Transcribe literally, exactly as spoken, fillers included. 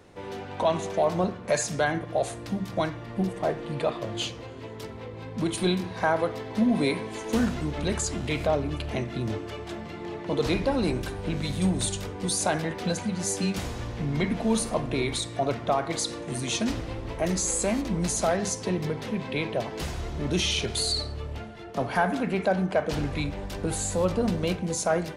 conformal S-band of two point two five gigahertz, which will have a two-way full duplex data link antenna. Now the data link will be used to simultaneously receive mid-course updates on the target's position and send missiles telemetry data to the ships. Now having a data link capability will further make missile